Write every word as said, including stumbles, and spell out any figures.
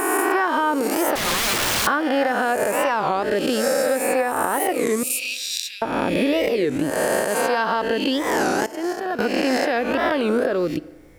आङ्गिरः तस्याः प्रति स्वस्य आसक्तिं तस्याः प्रति भक्तिं च टिप्पणीं करोति।